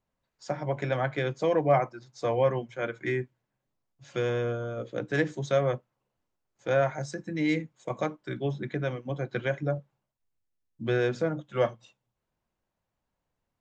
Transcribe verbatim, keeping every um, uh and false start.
صاحبك اللي معاك تصوروا بعض، تتصوروا مش عارف ايه، ف... فتلفوا سوا. فحسيت اني ايه فقدت جزء كده من متعة الرحلة، بس انا كنت لوحدي.